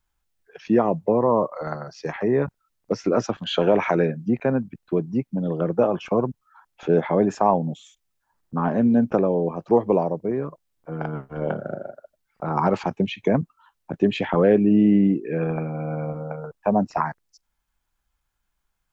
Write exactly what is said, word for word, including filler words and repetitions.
في عباره آه، سياحيه، بس للاسف مش شغاله حاليا. دي كانت بتوديك من الغردقه لشرم في حوالي ساعه ونص. مع ان انت لو هتروح بالعربيه، آه، آه، عارف هتمشي كام؟ هتمشي حوالي آه، ثماني ساعات.